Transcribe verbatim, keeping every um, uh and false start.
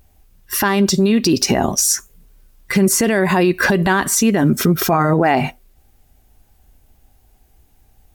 Find new details. Consider how you could not see them from far away.